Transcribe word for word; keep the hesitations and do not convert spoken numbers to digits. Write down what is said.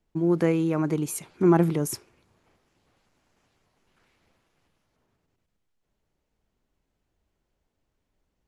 Muda e é uma delícia. É maravilhoso.